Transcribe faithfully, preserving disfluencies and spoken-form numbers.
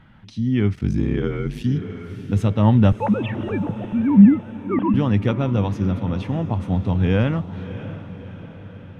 qui euh, faisait euh, fi d'un certain nombre d'informations. Aujourd'hui, on est capable d'avoir ces informations, parfois en temps réel.